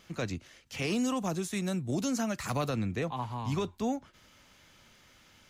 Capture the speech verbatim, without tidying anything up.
까지 개인으로 받을 수 있는 모든 상을 다 받았는데요. 아하. 이것도